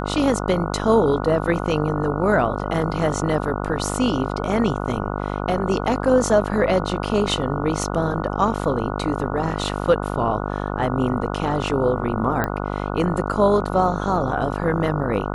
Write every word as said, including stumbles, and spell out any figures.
She has been told everything in the world and has never perceived anything, and the echoes of her education respond awfully to the rash footfall, I mean the casual remark, in the cold Valhalla of her memory.